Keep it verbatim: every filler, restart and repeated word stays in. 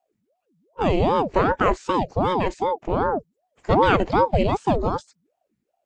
Aí, então, passei com ele assim, pô. Camarada, tranquilo, assim, eu gosto.